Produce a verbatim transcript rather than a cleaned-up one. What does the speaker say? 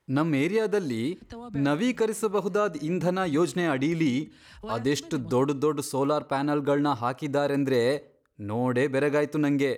ನಮ್ ಏರಿಯಾದಲ್ಲಿ ನವೀಕರಿಸಬಹುದಾದ್ ಇಂಧನ ಯೋಜ್ನೆ ಅಡೀಲಿ ಅದೆಷ್ಟ್ ದೊಡ್ಡ್ ದೊಡ್ಡ್ ಸೋಲಾರ್ ಪ್ಯಾನಲ್ಗಳ್ನ ಹಾಕಿದಾರೇಂದ್ರೆ ನೋಡೇ ಬೆರಗಾಯ್ತು ನಂಗೆ.